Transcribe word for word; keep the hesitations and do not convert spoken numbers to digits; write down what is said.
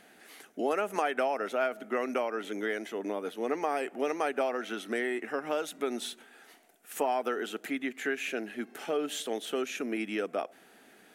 One of my daughters, I have the grown daughters and grandchildren and all this. One of my one of my daughters is married. Her husband's father is a pediatrician who posts on social media about